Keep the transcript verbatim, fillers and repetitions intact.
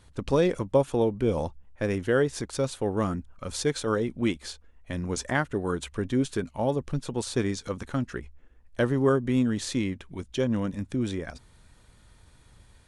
The play of Buffalo Bill had a very successful run of six or eight weeks, and was afterwards produced in all the principal cities of the country, everywhere being received with genuine enthusiasm.